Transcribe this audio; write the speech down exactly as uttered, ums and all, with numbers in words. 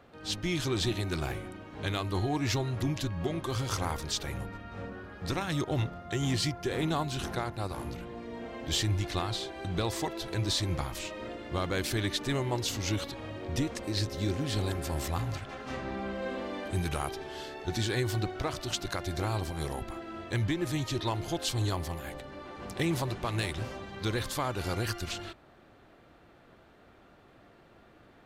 spiegelen zich in de lei en aan de horizon doemt het bonkige Gravensteen op. Draai je om en je ziet de ene aanzichtkaart na de andere. De Sint-Niklaas, het Belfort en de Sint-Baafs, waarbij Felix Timmermans verzucht: dit is het Jeruzalem van Vlaanderen. Inderdaad, het is een van de prachtigste kathedralen van Europa. En binnen vind je het Lam Gods van Jan van Eyck. Een van de panelen, de rechtvaardige rechters,